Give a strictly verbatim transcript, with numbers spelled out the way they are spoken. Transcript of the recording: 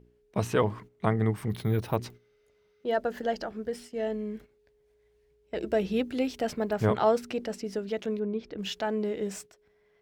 was ja auch lang genug funktioniert hat. Ja, aber vielleicht auch ein bisschen ja, überheblich, dass man davon ja. ausgeht, dass die Sowjetunion nicht imstande ist,